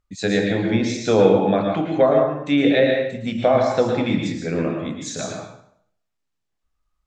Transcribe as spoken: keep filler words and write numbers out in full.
di serie che ho visto, ma tu quanti etti di pasta utilizzi per una pizza?